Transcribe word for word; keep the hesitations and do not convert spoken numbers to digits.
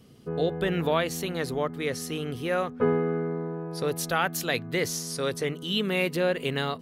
Open voicing is what we are seeing here. So it starts like this. So it's an E major in a